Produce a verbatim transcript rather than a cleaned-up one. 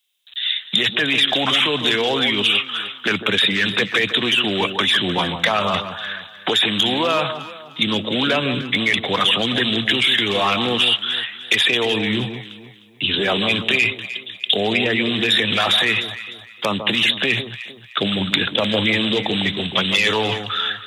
Y este discurso de odios del presidente Petro y su, y su bancada, pues sin duda inoculan en el corazón de muchos ciudadanos ese odio, y realmente hoy hay un desenlace tan triste como el que estamos viendo con mi compañero